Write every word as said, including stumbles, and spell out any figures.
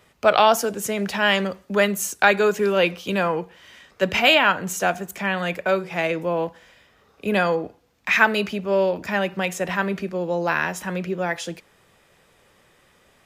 But also at the same time, once I go through, like, you know, the payout and stuff, it's kind of like, okay, well, you know, how many people, kind of like Mike said, how many people will last? How many people are actually...